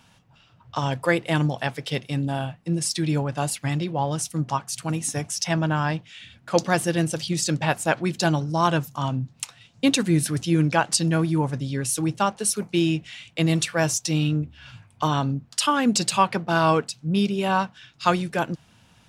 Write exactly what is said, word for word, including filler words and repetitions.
a great animal advocate in the in the studio with us, Randy Wallace from Fox twenty-six. Tam and I, co-presidents of Houston PetSet, we've done a lot of um, interviews with you and got to know you over the years. So we thought this would be an interesting um, time to talk about media, how you got